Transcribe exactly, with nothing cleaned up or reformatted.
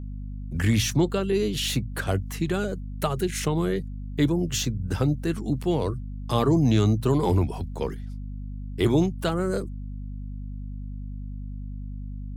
গ্রীষ্মকালে শিক্ষার্থীরা তাদের সময় এবং সিদ্ধান্তের উপর আরও নিয়ন্ত্রণ অনুভব করে এবং তারা